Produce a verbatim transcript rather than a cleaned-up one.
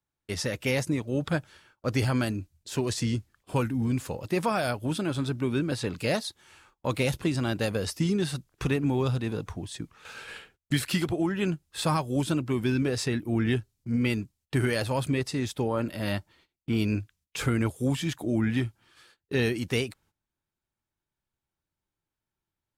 især gassen i Europa, og det har man, så at sige, holdt udenfor. Og derfor har russerne jo sådan set blevet ved med at sælge gas, og gaspriserne har endda været stigende, så på den måde har det været positivt. Hvis vi kigger på olien, så har russerne blevet ved med at sælge olie, men det hører altså også med til historien af en tønde russisk olie øh, i dag.